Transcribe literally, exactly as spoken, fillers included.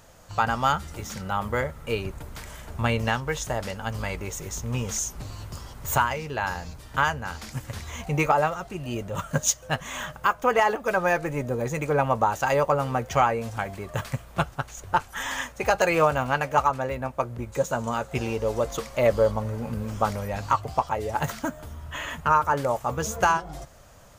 Panama is number eight. My number seven on my list is Miss Thailand, Ana. Hindi ko alam apelyido. Actually, alam ko na may apelyido, guys. Hindi ko lang mabasa. Ayoko lang mag-trying hard dito. Si Catriona nga, nagkakamali ng pagbigkas ng mga apelyido whatsoever mang bano yan. Ako pa kaya. Nakakaloka. Basta,